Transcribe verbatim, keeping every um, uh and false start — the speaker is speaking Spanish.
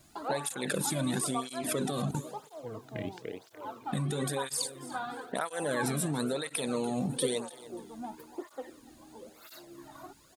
la explicación y así fue todo. Okay. Entonces, ah bueno, eso sumándole que no, que